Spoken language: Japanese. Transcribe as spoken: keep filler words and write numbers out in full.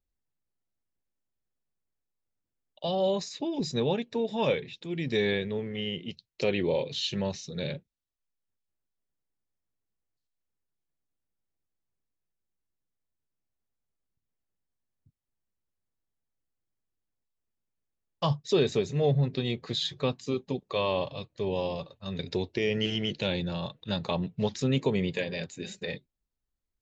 ああ、そうですね。割と、はい。一人で飲み行ったりはしますね。あ、そうです、そうです。もう本当に串カツとか、あとは、なんだっけ、土手煮みたいな、なんか、もつ煮込みみたいなやつですね。